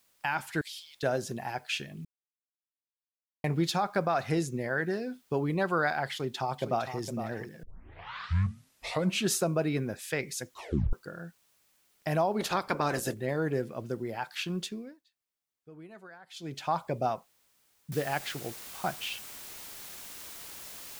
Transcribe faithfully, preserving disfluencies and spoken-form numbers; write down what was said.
after he does an action. And we talk about his narrative, but we never actually talk actually about talk his about narrative. It. Punches somebody in the face, a coworker. And all we talk about is a narrative of the reaction to it, but we never actually talk about the actual punch.